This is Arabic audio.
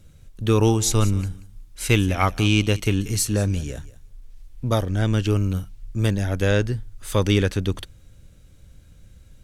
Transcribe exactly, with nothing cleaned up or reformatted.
دروس في العقيدة الإسلامية. برنامج من إعداد فضيلة الدكتور